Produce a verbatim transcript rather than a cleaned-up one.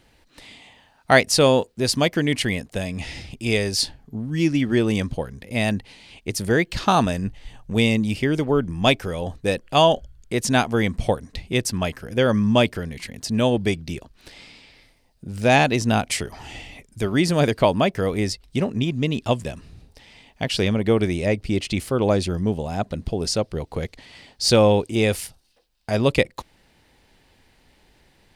All right, so this micronutrient thing is really, really important. And it's very common when you hear the word micro that, oh, it's not very important. It's micro. There are micronutrients. No big deal. That is not true. The reason why they're called micro is you don't need many of them. Actually, I'm going to go to the Ag PhD Fertilizer Removal app and pull this up real quick. So if I look at